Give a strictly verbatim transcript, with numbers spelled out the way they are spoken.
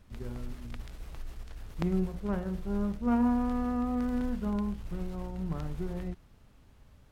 You must plant the flowers on spring on my grave.